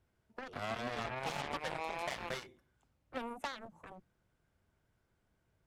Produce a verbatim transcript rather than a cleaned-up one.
อ่าก็เป็นคู่แข่งไปอีกเป็นสามคน